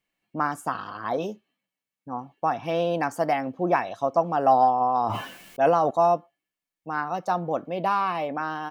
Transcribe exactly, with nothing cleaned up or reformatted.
มาสายเนาะปล่อยให้นักแสดงผู้ใหญ่เขาต้องมารอแล้วเราก็มาก็จำบทไม่ได้มา